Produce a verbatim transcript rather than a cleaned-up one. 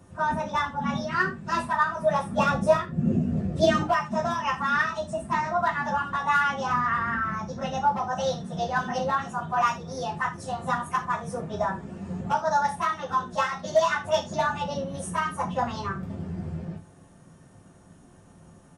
cosa di Campo Marino. Noi stavamo sulla spiaggia fino a un quarto d'ora fa e c'è stata proprio una tromba d'aria di quelle poco potenti, che gli ombrelloni sono volati via, infatti ce ne siamo scappati subito. Proprio dove stanno i gonfiabili, a tre chilometri di distanza più o meno.